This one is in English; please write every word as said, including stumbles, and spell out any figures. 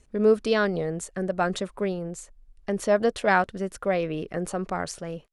Remove the onions and a bunch of greens, and serve the trout with its gravy and some parsley.